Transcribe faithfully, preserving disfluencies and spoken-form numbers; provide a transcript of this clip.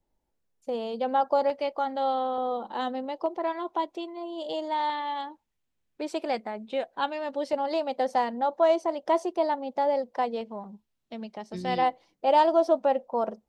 Sí, yo me acuerdo que cuando a mí me compraron los patines y, y la bicicleta, yo, a mí me pusieron un límite, o sea, no puede salir casi que la mitad del callejón de mi casa, o sea, Ujú. era, era algo súper corto.